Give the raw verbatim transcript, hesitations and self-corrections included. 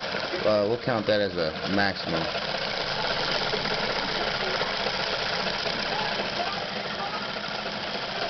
Uh, we'll count that as a maximum.